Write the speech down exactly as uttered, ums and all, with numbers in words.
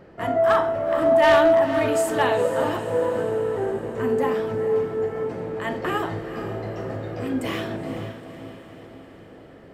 And up and down and really slow. Up and down. And up and down.